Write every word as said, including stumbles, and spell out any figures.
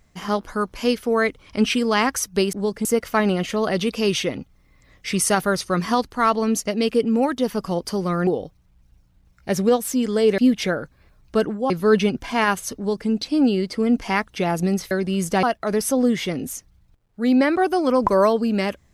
help her pay for it, and she lacks basic financial education. She suffers from health problems that make it more difficult to learn school. As we'll see later in the future, but what divergent paths will continue to impact Jasmine's for these di- What are the solutions? Remember the little girl we met